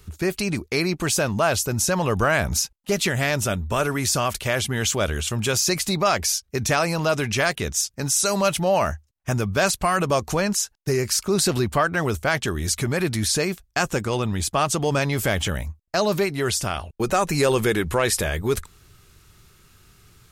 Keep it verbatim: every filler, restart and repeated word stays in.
fifty to eighty percent less than similar brands. Get your hands on buttery soft cashmere sweaters from just sixty bucks, Italian leather jackets, and so much more. And the best part about Quince, they exclusively partner with factories committed to safe, ethical, and responsible manufacturing. Elevate your style without the elevated price tag with